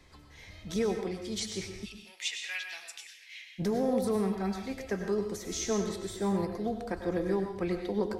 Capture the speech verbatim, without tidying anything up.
геополитических и общегражданских. Двум зонам конфликта был посвящен дискуссионный клуб, который вел политолог